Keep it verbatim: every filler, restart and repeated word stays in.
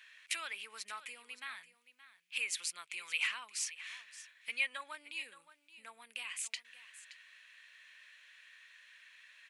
Surely he was not the only man. His was not the only house. And yet no one knew, no one guessed.